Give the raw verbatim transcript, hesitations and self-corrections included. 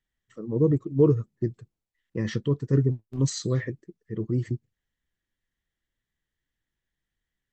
فالموضوع بيكون مرهق جدا، يعني عشان تقعد تترجم نص واحد هيروغليفي.